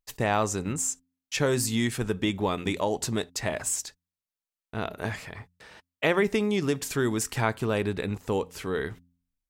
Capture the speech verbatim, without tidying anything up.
thousands chose you for the big one, the ultimate test. Uh, okay. Everything you lived through was calculated and thought through.